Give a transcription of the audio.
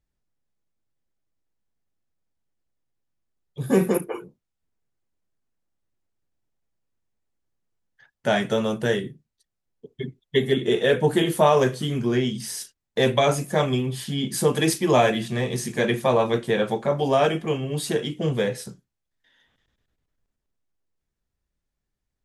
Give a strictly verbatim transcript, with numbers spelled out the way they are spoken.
Tá, então anota aí. É que ele- é porque ele fala que inglês é basicamente. São três pilares, né? Esse cara ele falava que era vocabulário, pronúncia e conversa.